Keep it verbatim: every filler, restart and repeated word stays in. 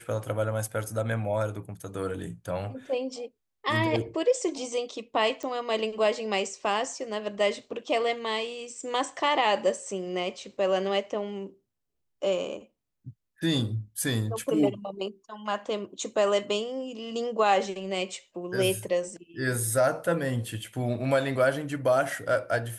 tipo, ela trabalha mais perto da memória do computador ali. Então, Entendi. e Ah, é daí- por isso dizem que Python é uma linguagem mais fácil, na verdade, porque ela é mais mascarada, assim, né? Tipo, ela não é tão, é, sim, sim, no primeiro tipo, momento, tão matem... tipo, ela é bem linguagem, né? Tipo, ex- letras e... exatamente, tipo, uma linguagem de baixo, a, a